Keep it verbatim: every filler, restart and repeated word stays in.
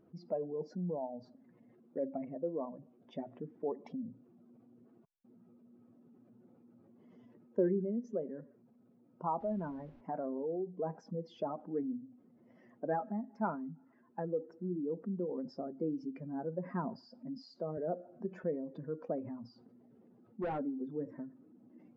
He's by Wilson Rawls, read by Heather Raleigh, Chapter fourteen. Thirty minutes later, Papa and I had our old blacksmith shop ringing. About that time, I looked through the open door and saw Daisy come out of the house and start up the trail to her playhouse. Rowdy was with her.